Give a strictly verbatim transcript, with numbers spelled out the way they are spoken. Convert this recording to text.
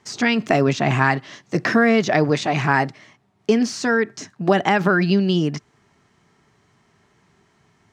strength I wish I had, the courage I wish I had. Insert whatever you need.